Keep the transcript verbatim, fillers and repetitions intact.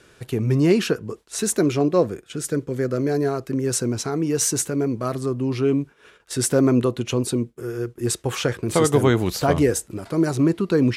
takie mniejsze, bo system rządowy, system powiadamiania tymi es em esami jest systemem bardzo dużym, systemem dotyczącym, jest powszechnym całego systemem. Województwa. Tak jest. Natomiast my tutaj musimy